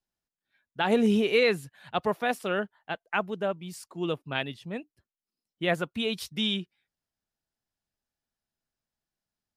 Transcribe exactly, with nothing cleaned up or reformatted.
Dahil he is a professor at Abu Dhabi School of Management. He has a P H D